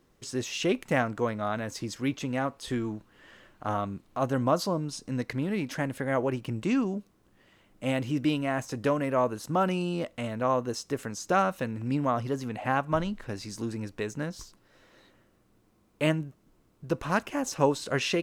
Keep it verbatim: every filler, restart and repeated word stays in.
there's this shakedown going on as he's reaching out to um, other Muslims in the community, trying to figure out what he can do. And he's being asked to donate all this money and all this different stuff. And meanwhile, he doesn't even have money because he's losing his business. And the podcast hosts are shaking